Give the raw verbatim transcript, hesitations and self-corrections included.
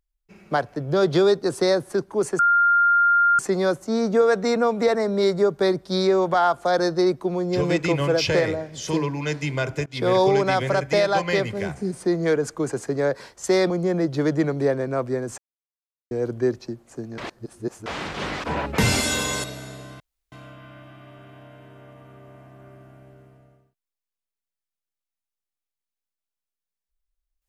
Marta, no, io se scusa signor, sì, giovedì non viene meglio perché io vado a fare delle comunioni con fratella. Giovedì non c'è, solo lunedì, martedì, mercoledì, una venerdì e domenica. Che... Signore, scusa, signore, se comunione giovedì non viene, no, viene perderci, signore.